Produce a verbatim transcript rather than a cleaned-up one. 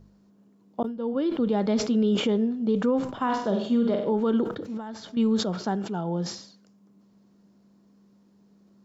On the way to their destination, they drove past a hill that overlooked vast fields of sunflowers.